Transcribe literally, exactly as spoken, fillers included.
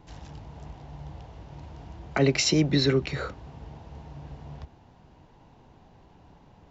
алексей безруких